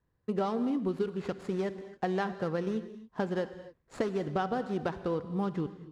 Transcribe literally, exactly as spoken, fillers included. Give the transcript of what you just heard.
گاؤں میں بزرگ شخصیت اللہ کا ولی حضرت سید بابا جی بہتور موجود